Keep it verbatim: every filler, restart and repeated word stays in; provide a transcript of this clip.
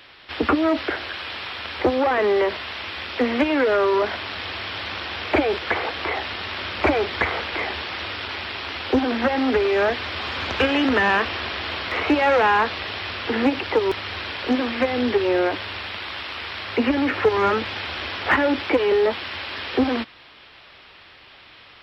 Group one, zero, text, text, November, Lima, Sierra, Victor, November, uniform, hotel, November.